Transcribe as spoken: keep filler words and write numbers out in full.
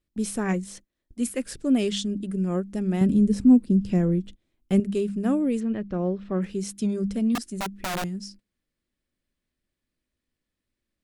Besides, this explanation ignored the man in the smoking carriage and gave no reason at all for his simultaneous disappearance.